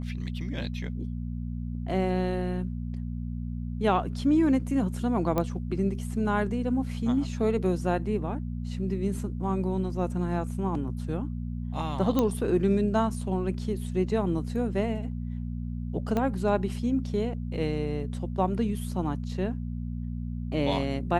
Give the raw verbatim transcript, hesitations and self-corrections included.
Filmi kim yönetiyor? Ee, Ya kimi yönettiğini hatırlamıyorum, galiba çok bilindik isimler değil ama filmin Aha. şöyle bir özelliği var. Şimdi Vincent Van Gogh'un zaten hayatını anlatıyor. Daha Aa. doğrusu ölümünden sonraki süreci anlatıyor ve o kadar güzel bir film ki e, toplamda yüz sanatçı Vay. e,